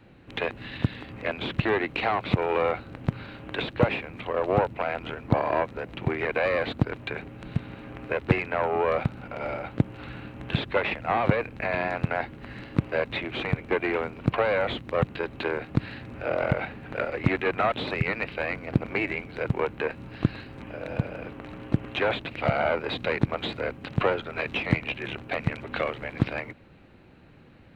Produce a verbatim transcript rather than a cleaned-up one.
in Security Council uh, discussions where war plans are involved that we had asked that uh, there be no uh, uh, discussion of it, and uh, that you've seen a good deal in the press, but that uh, uh, uh, you did not see anything in the meetings that would uh, uh, justify the statements that the President had changed his opinion because of anything.